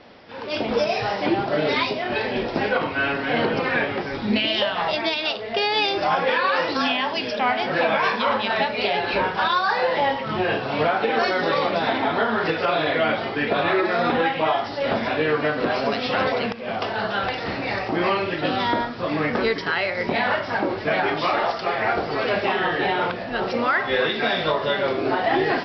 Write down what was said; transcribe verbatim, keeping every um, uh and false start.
Now. Isn't it good? Yeah, we started giving you cupcakes. But I do remember tonight. I remember the time you guys were big. I do remember the big box. I do remember that one. We wanted to get something like that. You're tired. Yeah. That big box. Yeah. Want some more? Yeah, these things don't take over.